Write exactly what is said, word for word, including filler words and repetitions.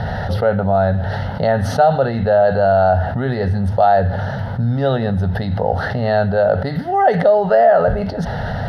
a friend of mine, and somebody that uh, really has inspired millions of people. And uh, before I go there, let me just